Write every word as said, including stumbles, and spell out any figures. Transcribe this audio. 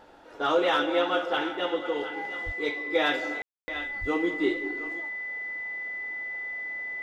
তাহলে আমি আমার চাহিদা মতো এক ক্যাশ জমিতে